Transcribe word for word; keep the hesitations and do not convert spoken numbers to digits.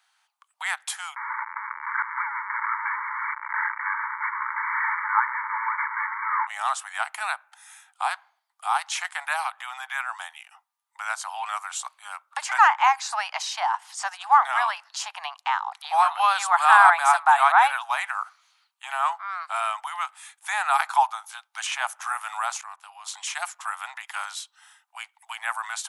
We had two... To be honest with you, I kind of... I I chickened out doing the dinner menu. But that's a whole other... Uh, but you're not actually a chef, so that you weren't no. really chickening out. You well, were, I was. You were hiring well, I mean, somebody, I, I right? I did it later. You know, mm. uh, we were then. I called it the, the chef-driven restaurant. That wasn't chef-driven because we we never missed